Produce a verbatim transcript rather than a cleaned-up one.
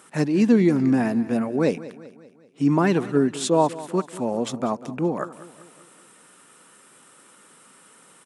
Had either young man been awake, he might have heard soft footfalls about the door.